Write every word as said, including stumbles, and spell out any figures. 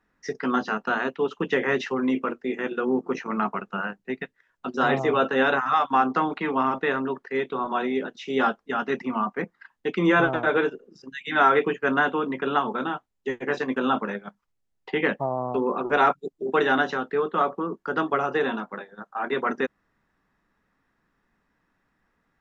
विकसित करना चाहता है तो उसको जगह छोड़नी पड़ती है, लोगों को छोड़ना पड़ता है, ठीक है। अब जाहिर सी हाँ बात है यार, हाँ मानता हूँ कि वहाँ पे हम लोग थे तो हमारी अच्छी याद यादें थी वहाँ पे, लेकिन यार हाँ अगर जिंदगी में आगे कुछ करना है तो निकलना होगा ना, जगह से निकलना पड़ेगा, ठीक है। हाँ। तो अगर आप ऊपर जाना चाहते हो तो आपको कदम बढ़ाते रहना पड़ेगा, आगे बढ़ते